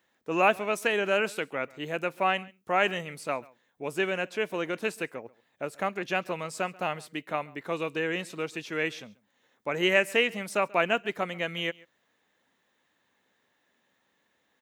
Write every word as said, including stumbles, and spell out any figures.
The life of a sated aristocrat, he had a fine pride in himself, was even a trifle egotistical, as country gentlemen sometimes become because of their insular situation. But he had saved himself by not becoming a mere